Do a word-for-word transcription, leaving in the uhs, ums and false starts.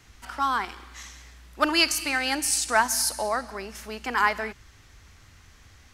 crying. When we experience stress or grief, we can either